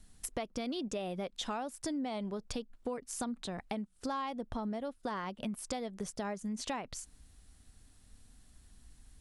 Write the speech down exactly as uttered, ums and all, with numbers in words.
Expect any day that Charleston men will take Fort Sumter and fly the Palmetto flag instead of the Stars and Stripes.